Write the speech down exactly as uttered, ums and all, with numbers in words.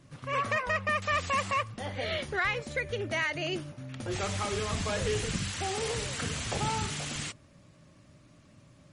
Ryan's tricking Daddy. That's how you want to